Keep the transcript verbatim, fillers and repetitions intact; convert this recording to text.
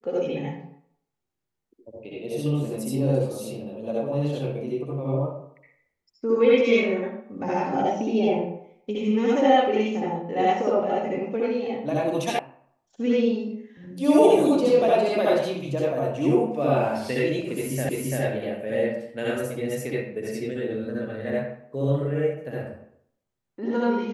Cocina. Ok, eso es un utensilio de cocina. ¿Me la puedes repetir, por favor? Sube izquierda, baja vacía. Y si no se da prisa, la sopa se enfría. La cuchara. Sí. Yo, yepa, yepa, yipi, yapa, yupa. Te dije que sí, que sí sabía, Fer. Nada más tienes que decirme de una manera correcta. Lo